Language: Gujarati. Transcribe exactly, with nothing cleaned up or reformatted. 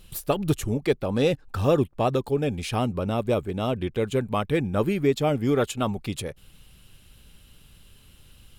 સ્તબ્ધ છું કે તમે ઘર ઉત્પાદકોને નિશાન બનાવ્યા વિના ડિટર્જન્ટ માટે નવી વેચાણ વ્યૂહરચના મૂકી છે.